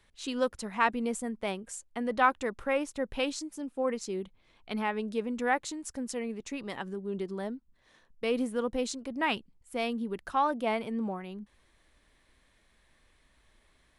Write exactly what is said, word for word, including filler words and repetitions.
She looked her happiness and thanks, and the doctor praised her patience and fortitude, and having given directions concerning the treatment of the wounded limb, bade his little patient good night, saying he would call again in the morning.